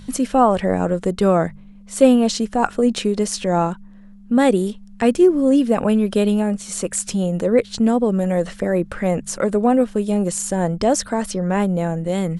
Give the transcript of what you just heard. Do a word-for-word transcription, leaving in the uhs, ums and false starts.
Nancy followed her out of the door, saying as she thoughtfully chewed a straw, "Muddy, I do believe that when you're getting on to sixteen, the rich nobleman or the fairy prince or the wonderful youngest son does cross your mind now and then."